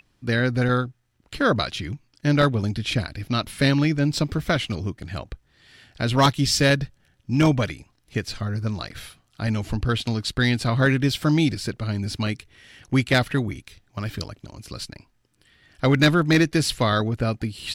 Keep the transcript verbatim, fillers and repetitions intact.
there that are care about you and are willing to chat. If not family, then some professional who can help. As Rocky said, nobody hits harder than life. I know from personal experience how hard it is for me to sit behind this mic week after week when I feel like no one's listening. I would never have made it this far without the